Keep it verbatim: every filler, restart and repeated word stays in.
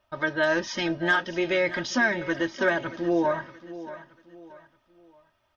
However, though, seemed not to be very concerned with the threat of war.